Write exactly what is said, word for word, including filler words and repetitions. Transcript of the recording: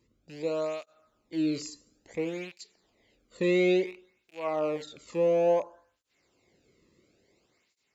There is Prince. He was so